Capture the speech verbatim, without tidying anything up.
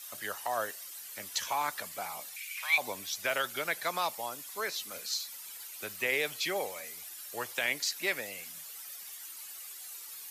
of your heart and talk about problems that are going to come up on Christmas, the day of joy, or Thanksgiving.